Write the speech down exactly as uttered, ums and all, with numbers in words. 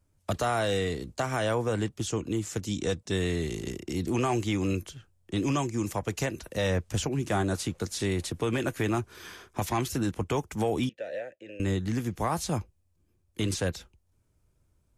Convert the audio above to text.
Og der, øh, der har jeg jo været lidt besundelig, fordi at øh, et unavngivet, en unavngiven fabrikant af personhygiejneartikler til, til både mænd og kvinder har fremstillet et produkt, hvor i der er en øh, lille vibrator indsat.